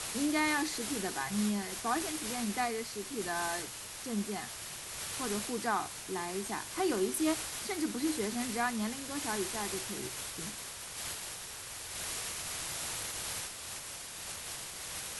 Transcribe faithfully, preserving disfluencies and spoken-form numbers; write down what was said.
应该要实体的吧？你保险起见，你带着实体的证件或者护照来一下。它有一些甚至不是学生，只要年龄多少以下就可以进。